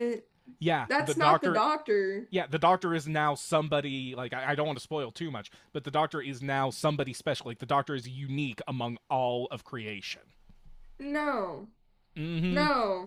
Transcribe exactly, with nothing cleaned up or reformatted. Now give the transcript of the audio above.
Yeah, that's the not doctor, the doctor. Yeah, the doctor is now somebody, like, I, I don't want to spoil too much, but the doctor is now somebody special. Like, the doctor is unique among all of creation. No. Mm-hmm. No.